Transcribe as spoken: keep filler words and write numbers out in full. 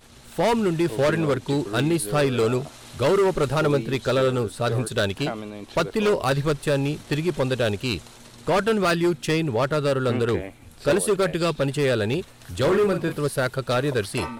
form నుండి foreign వరకు అన్ని స్థాయిల్లోనూ గౌరవ ప్రధానమంత్రి కలలను సాధించడానికి, పత్తిలో ఆధిపత్యాన్ని తిరిగి పొందడానికి కాటన్ వాల్యూ చైన్ వాటాదారులందరూ కలిసికట్టుగా పనిచేయాలని జౌళి మంత్రిత్వ శాఖ కార్యదర్శి